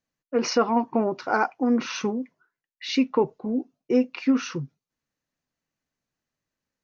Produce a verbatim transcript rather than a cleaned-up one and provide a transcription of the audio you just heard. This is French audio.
Elle se rencontre à Honshū, Shikoku et Kyūshū.